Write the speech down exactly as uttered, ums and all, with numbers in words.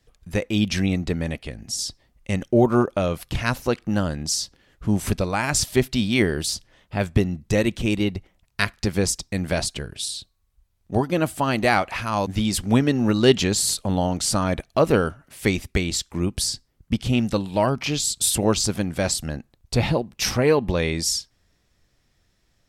the Adrian Dominicans, an order of Catholic nuns who for the last fifty years have been dedicated activist investors. We're going to find out how these women religious, alongside other faith-based groups, became the largest source of investment to help trailblaze